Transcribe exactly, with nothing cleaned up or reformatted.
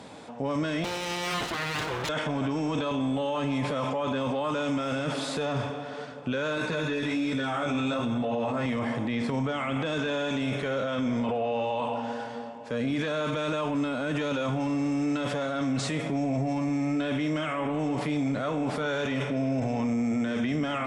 ومن يتعد حدود الله فقد ظلم نفسه لا تدري لعل الله يحدث بعد ذلك أمرا فإذا بلغن أجلهن فأمسكوهن بمعروف أو فارقوهن بمعروف